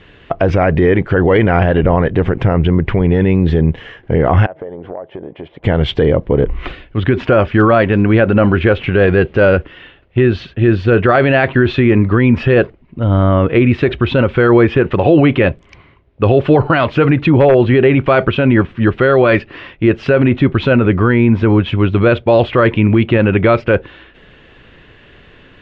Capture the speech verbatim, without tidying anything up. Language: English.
as I did, and Craig Way and I had it on at different times in between innings and you know, half innings watching it just to kind of stay up with it. It was good stuff. You're right, and we had the numbers yesterday that uh, his his uh, driving accuracy and greens hit, uh, eighty-six percent of fairways hit for the whole weekend. The whole four rounds, seventy-two holes, you hit eighty-five percent of your your fairways. He hit seventy-two percent of the greens, which was the best ball striking weekend at Augusta.